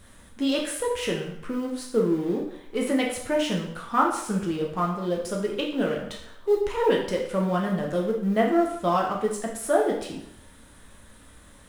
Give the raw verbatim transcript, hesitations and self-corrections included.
The exception proves the rule is an expression constantly upon the lips of the ignorant, who parrot it from one another with never a thought of its absurdity.